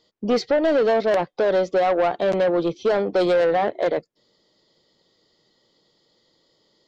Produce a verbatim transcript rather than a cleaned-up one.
Dispone de dos reactores de agua en ebullición de General Electric.